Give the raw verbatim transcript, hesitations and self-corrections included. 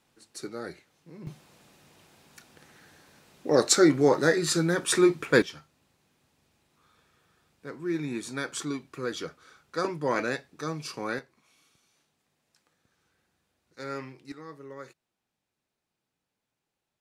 today. Mm. Well, I'll tell you what, that is an absolute pleasure. That really is an absolute pleasure. Go and buy that, go and try it. Um, you'll either like